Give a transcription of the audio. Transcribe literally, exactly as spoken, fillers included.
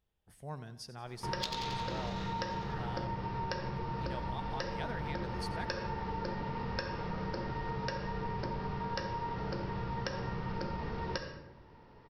performance, and obviously as well. Um, you know, on, on the other hand of the spectrum,